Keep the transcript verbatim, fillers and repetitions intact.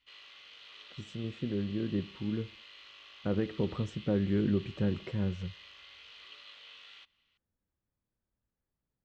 qui signifie le lieu des poules, avec pour principal lieu l'hôpital Case.